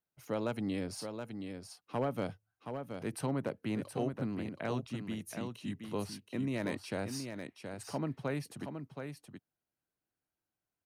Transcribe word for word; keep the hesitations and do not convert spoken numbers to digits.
for eleven years. For eleven years. However, However, they told me that being openly that being L G B T Q plus in the N H S, in the N H S, is commonplace to be commonplace to be.